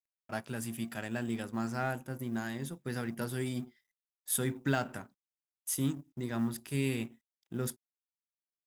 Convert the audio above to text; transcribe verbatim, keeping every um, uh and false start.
para clasificar en las ligas más altas ni nada de eso, pues ahorita soy, soy plata, ¿sí? Digamos que los